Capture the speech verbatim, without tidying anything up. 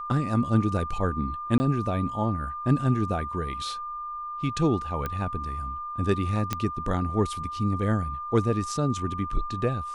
I am under thy pardon, and under thine honor, and under thy grace." He told how it happened to him, and that he had to get the brown horse for the king of Erin, or that his sons were to be put to death.